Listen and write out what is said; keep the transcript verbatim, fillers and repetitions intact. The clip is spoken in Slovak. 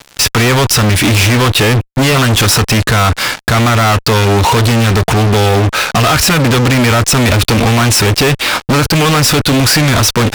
sprievodcami v ich živote, nie len čo sa týka kamarátov, chodenia do klubov, ale ak chceme byť dobrými radcami aj v tom online svete, no tak v tom online svetu musíme aspoň